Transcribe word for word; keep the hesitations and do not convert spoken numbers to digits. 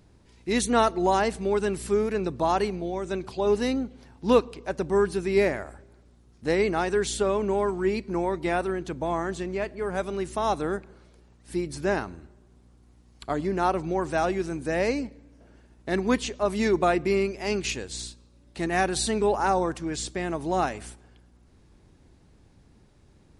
Is not life more than food, and the body more than clothing? Look at the birds of the air. They neither sow nor reap nor gather into barns, and yet your heavenly Father feeds them. Are you not of more value than they? And which of you, by being anxious, can add a single hour to his span of life?